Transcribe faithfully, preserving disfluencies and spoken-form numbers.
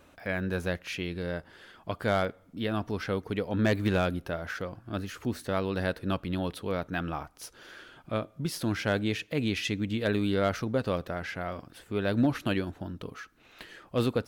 rendezettség, akár ilyen apróságok, hogy a megvilágítása, az is frusztráló lehet, hogy napi nyolc órát nem látsz. A biztonsági és egészségügyi előírások betartására, főleg most nagyon fontos. Azok a